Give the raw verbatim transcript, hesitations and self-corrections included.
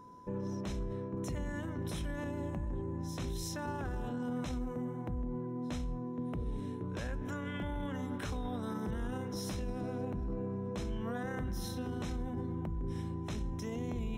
Temptress of silence, let the morning call unanswered and ransom the day.